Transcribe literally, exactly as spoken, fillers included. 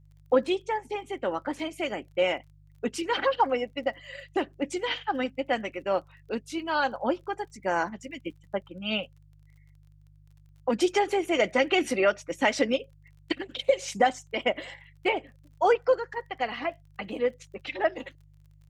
おじいちゃん先生と若先生がいて、うちの母も言ってた、そう、うちの母も言ってたんだけど、うちのあの、甥っ子たちが初めて行った時に、おじいちゃん先生がじゃんけんするよってって最初に、じゃんけんしだして、で、甥っ子が勝ったから、はい、あげるってってキャラメル